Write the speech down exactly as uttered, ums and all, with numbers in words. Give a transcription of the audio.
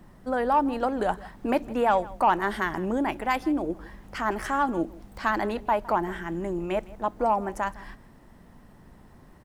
เลยรอบนี้ลดเหลือเม็ดเดียวก่อนอาหารมื้อไหนก็ได้ที่หนูทานข้าวหนูทานอันนี้ไปก่อนอาหารหนึ่งเม็ดรับรองมันจะ